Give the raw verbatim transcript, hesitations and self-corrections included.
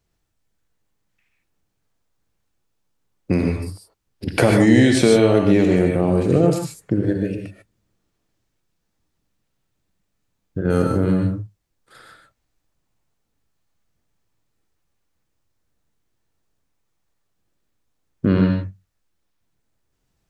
Hm. Camus ist ja Algerien, glaube ich, oder? Gewählt. Ja, ähm, hm.